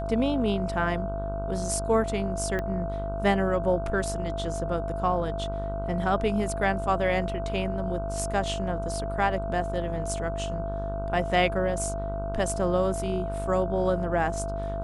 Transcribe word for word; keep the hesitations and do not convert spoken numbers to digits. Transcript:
Demi, meantime, was escorting certain venerable personages about the college, and helping his grandfather entertain them with discussion of the Socratic method of instruction, Pythagoras, Pestalozzi, Froebel, and the rest,